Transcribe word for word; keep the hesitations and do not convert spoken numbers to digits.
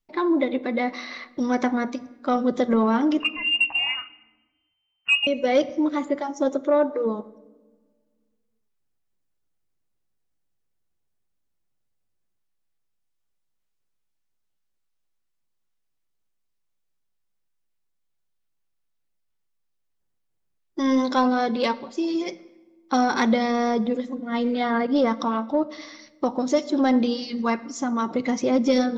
kamu daripada ngotak-ngatik komputer doang gitu. Lebih baik menghasilkan suatu produk. Hmm, kalau di aku sih eh, ada jurusan lainnya lagi ya. Kalau aku fokusnya cuma di web sama aplikasi aja,